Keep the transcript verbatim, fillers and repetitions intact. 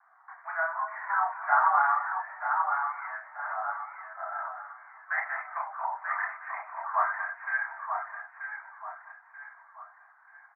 when I look at how style out, how style out is, uh, uh, they make phone calls, they make changes like that too, like that too, like that too, like that too.